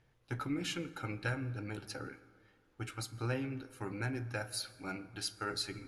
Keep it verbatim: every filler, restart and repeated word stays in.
The Commission condemned the military, which was blamed for many deaths when dispersing